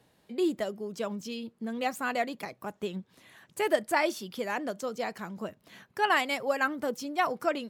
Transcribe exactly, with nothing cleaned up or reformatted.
立德牛酱汁两粒三粒，你家决定。这就早时起来，咱就做这工课。过来呢，有的人就真正有可能